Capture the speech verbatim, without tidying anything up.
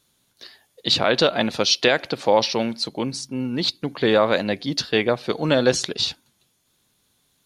Ich halte eine verstärkte Forschung zugunsten nichtnuklearer Energieträger für unerlässlich.